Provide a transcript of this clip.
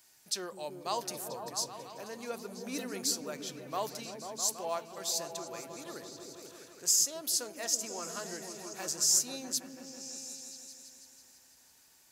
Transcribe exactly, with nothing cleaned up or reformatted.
or multi-focus, and then you have the metering selection, multi, spot, or center weight metering. The Samsung S T one hundred has a scenes